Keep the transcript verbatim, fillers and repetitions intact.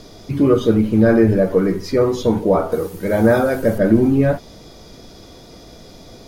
Los títulos originales de la colección son cuatro: Granada, Cataluña,